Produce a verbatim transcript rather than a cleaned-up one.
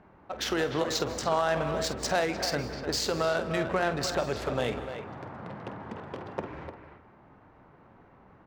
luxury of lots of time and lots of takes, and there's some uh, new ground discovered for me.